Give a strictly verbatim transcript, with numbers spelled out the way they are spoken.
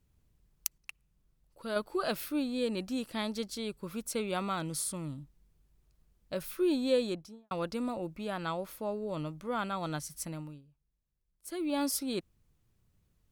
Kwaku Afriye ne di kan jeje Kofi Tewiama no sun. Afriye ye din a wode ma obi a na wofo wo no bra na wona setenemu ye. Tewia nso ye